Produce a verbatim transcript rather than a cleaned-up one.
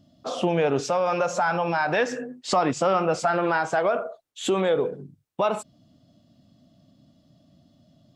सुमेरु सबैभन्दा सानो महादेश सरी सबैभन्दा सानो महासागर सुमेरु